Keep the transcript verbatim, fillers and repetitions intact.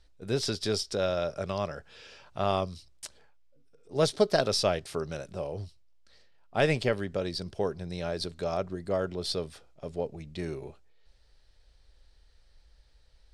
This is just uh, an honor. Um, let's put that aside for a minute, though. I think everybody's important in the eyes of God, regardless of, of what we do.